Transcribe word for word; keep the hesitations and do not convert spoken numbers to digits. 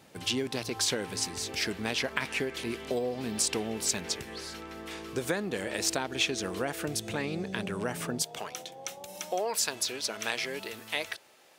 Geodetic services should measure accurately all installed sensors. The vendor establishes a reference plane and a reference point. All sensors are measured in X